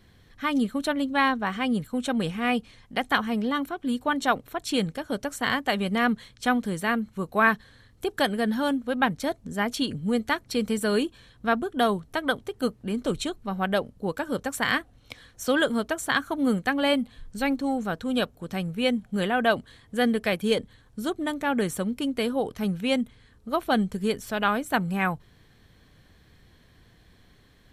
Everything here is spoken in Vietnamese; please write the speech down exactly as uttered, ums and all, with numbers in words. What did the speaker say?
hai nghìn không trăm lẻ ba và hai nghìn không trăm mười hai đã tạo hành lang pháp lý quan trọng phát triển các hợp tác xã tại Việt Nam trong thời gian vừa qua, tiếp cận gần hơn với bản chất, giá trị, nguyên tắc trên thế giới và bước đầu tác động tích cực đến tổ chức và hoạt động của các hợp tác xã. Số lượng hợp tác xã không ngừng tăng lên, doanh thu và thu nhập của thành viên, người lao động dần được cải thiện, giúp nâng cao đời sống kinh tế hộ thành viên, góp phần thực hiện xóa đói giảm nghèo.